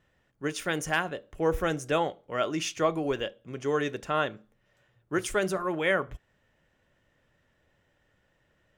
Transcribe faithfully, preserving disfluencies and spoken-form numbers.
Rich friends have it. Poor friends don't, or at least struggle with it the majority of the time. Rich friends are aware.